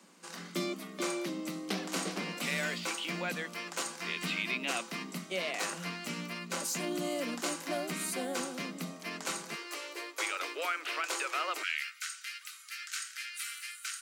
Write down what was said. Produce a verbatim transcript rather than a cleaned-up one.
K R C Q weather. It's heating up. Yeah. Just a little bit closer. We got a warm front developing.